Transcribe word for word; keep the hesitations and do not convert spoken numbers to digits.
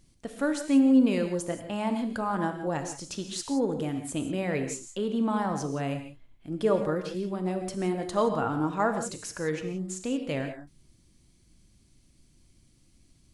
The first thing we knew was that Anne had gone up west to teach school again at Saint Mary's, eighty miles away, and Gilbert, he went out to Manitoba on a harvest excursion and stayed there.